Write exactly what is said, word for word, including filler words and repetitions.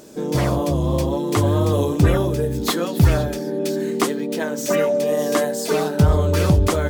Whoa, whoa, know that you're fine. Every kind of sick, man, that's why I don't do work.